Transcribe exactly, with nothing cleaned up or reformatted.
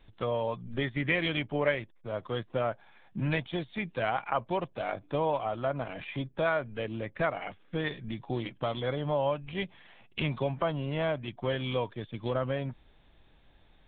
questo desiderio di purezza, questa necessità ha portato alla nascita delle caraffe di cui parleremo oggi in compagnia di quello che sicuramente